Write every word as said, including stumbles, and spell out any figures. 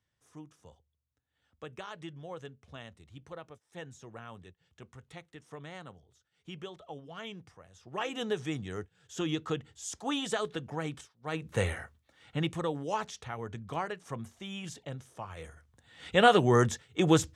fruitful. But God did more than plant it. He put up a fence around it to protect it from animals. He built a wine press right in the vineyard so you could squeeze out the grapes right there. And he put a watchtower to guard it from thieves and fire. In other words, it was